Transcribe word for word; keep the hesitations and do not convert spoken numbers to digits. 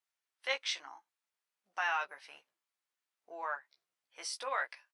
fictional, biography, or historic